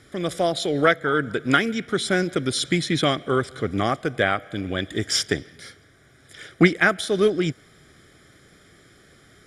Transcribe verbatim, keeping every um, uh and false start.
from the fossil record that ninety percent of the species on Earth could not adapt and went extinct. We absolutely